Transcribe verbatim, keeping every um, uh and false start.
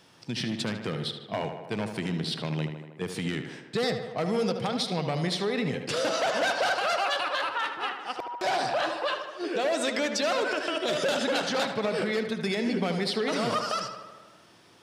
Then should he take those? Oh, they're not for him, Missus Connolly. They're for you. Damn, I ruined the punchline by misreading it. That was a good joke. That was a good joke, but I preempted the ending by misreading it.